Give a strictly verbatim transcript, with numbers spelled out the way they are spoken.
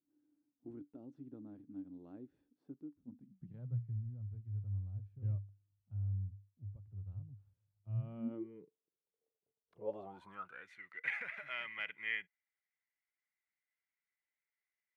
Hoe vertaalt zich dat naar, naar een live setup? Want ik begrijp dat je nu aan het werken bent aan een live show. Ja. Um, hoe pak je dat aan? Of? Um, oh, dat is dus nu aan het uitzoeken. uh, maar nee.